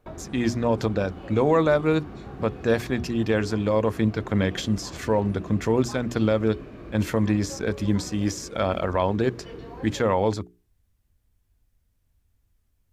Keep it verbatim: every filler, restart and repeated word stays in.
is not on that lower level, but definitely there's a lot of interconnections from the control center level and from these uh, D M Cs uh, around it, which are also